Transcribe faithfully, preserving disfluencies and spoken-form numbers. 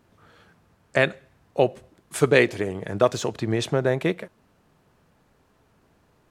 En op verbetering. En dat is optimisme, denk ik.